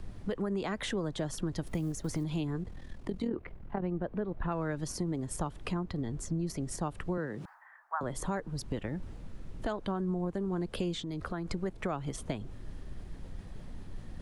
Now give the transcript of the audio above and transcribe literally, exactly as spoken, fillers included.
But when the actual adjustment of things was in hand, the Duke, having but little power of assuming a soft countenance and using soft words, while his heart was bitter, felt on more than one occasion inclined to withdraw his thanks.